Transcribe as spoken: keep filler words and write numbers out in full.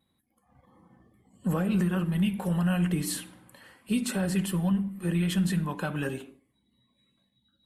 While there are many commonalities, each has its own variations in vocabulary.